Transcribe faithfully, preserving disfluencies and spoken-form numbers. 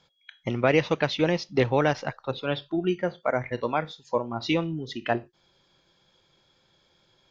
En varias ocasiones dejó las actuaciones públicas para retomar su formación musical.